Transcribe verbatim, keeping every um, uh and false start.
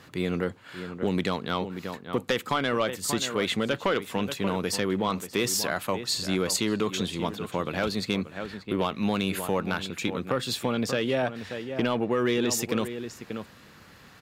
be another, be another one we don't know. One we don't know. But they've kind of arrived at a situation where they're quite upfront. You know, they say we want this. Our focus is the U S C reductions. We want an affordable housing scheme. We want money for the National Treatment Purchase Fund. And they say, yeah, you know, but we're realistic enough